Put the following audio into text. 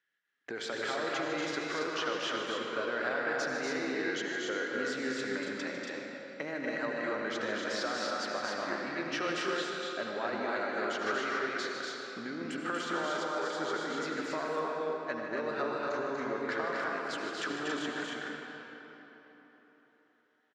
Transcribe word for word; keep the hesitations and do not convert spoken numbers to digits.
Their psychology-based approach helps you build better habits and behaviors that are easier to maintain. And they help you understand the science behind your eating choices and why you have those cravings. Noon's personalized courses are easy to follow and will help grow your confidence with tools you can